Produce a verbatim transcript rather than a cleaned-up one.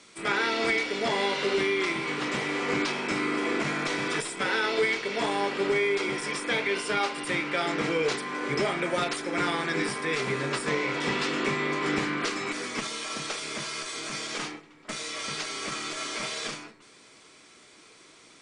Smile, wink, and walk away. Just smile, wink, and walk away as he staggers off to take on the world. You wonder what's going on in this day and this age.